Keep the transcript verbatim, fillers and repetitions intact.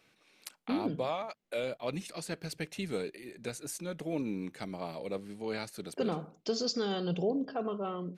Mhm. Aber äh, auch nicht aus der Perspektive. Das ist eine Drohnenkamera oder wie- woher hast du das Bild? Genau, das ist eine, eine Drohnenkamera.